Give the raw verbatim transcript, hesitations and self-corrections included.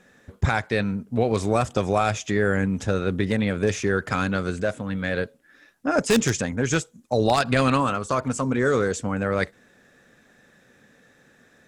packed in what was left of last year into the beginning of this year kind of has definitely made it, oh, it's interesting. There's just a lot going on. I was talking to somebody earlier this morning. They were like,